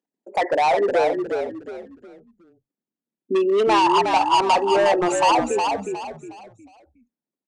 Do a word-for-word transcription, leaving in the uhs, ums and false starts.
Tá grávida. Menina, a, a Mariana, sabe?